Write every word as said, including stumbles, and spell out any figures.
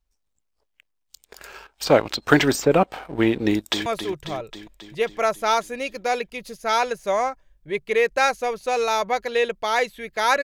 So once the printer is set up, we need to उठल जे प्रशासनिक दल किछु साल सँ विक्रेता सब सँ लाभक लेल पाई स्वीकार